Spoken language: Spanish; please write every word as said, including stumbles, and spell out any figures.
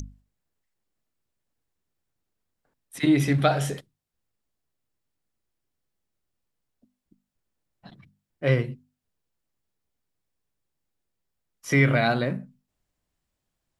Sí, sí, pa- sí. Ey, sí, real, ¿eh?